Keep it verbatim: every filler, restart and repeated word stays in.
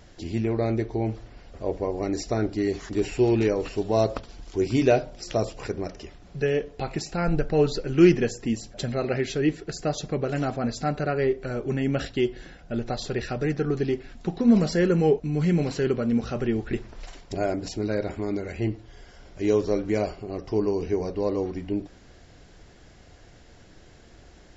چې هیله وړاندې کوم او په افغانستان کې د سولې او ثبات په هیله ستاسو په خدمت کې. د پاکستان د پوز لوی درستیز جنرال راحیل شریف ستاسو په بلنه افغانستان ته راغی اونۍ مخکې له تاسو سره خبرې درلودلې. په کومو مسایلو مو مهمو مسایلو باندې مو خبرې وکړې؟ بسم الله الرحمن الرحیم. یو ځل بیا ټولو هیوادوالو اوریدونکو